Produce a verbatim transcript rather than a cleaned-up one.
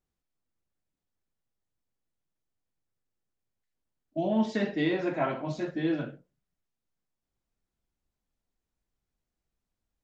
Com certeza, cara, com certeza.